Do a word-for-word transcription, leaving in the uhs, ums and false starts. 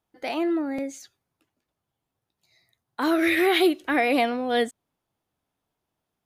The animal is. All right, our animal is